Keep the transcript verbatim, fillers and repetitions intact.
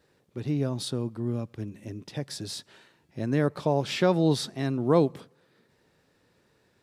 but he also grew up in, in Texas, and they are called Shovels and Rope.